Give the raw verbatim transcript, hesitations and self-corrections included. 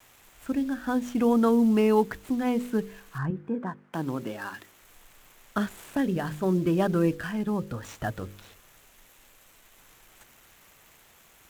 それが半四郎の運命を覆す相手だったのである。あっさり遊んで宿へ帰ろうとした時、